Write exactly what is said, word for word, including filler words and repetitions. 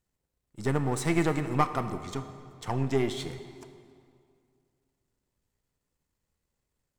이제는 뭐 세계적인 음악 감독이죠. 정재일 씨의